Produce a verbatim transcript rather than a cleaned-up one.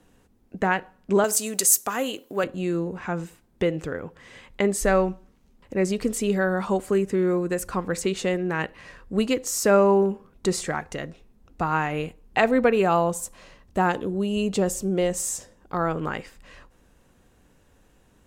that loves you despite what you have been through. And so, and as you can see her, hopefully through this conversation, that we get so distracted by everybody else that we just miss our own life.